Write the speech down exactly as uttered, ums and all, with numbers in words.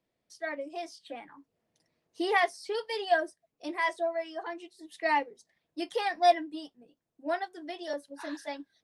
started his channel. He has two videos and has already one hundred subscribers. You can't let him beat me. One of the videos was him saying,